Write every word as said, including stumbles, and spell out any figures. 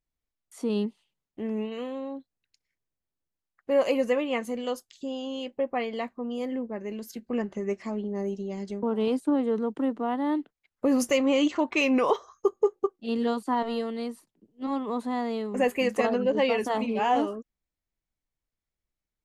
Sí, Mm, pero ellos deberían ser los que preparen la comida en lugar de los tripulantes de cabina, diría yo. por eso ellos lo preparan Pues usted me dijo que no. en los aviones, no, o sea, de, O sea, es que yo estoy pa- hablando de los de aviones pasajeros. privados.